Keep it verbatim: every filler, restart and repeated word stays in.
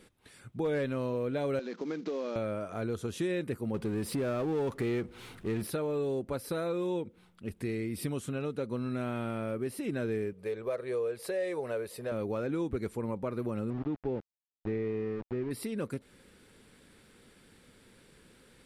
Bueno, Laura, les comento a, a los oyentes, como te decía a vos, que el sábado pasado este, hicimos una nota con una vecina de, del barrio El Ceibo, una vecina de Guadalupe que forma parte, bueno, de un grupo de, de vecinos que